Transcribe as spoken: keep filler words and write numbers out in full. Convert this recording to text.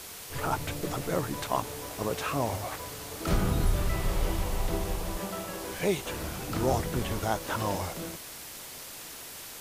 trapped at the very top of a tower. Fate brought me to that tower.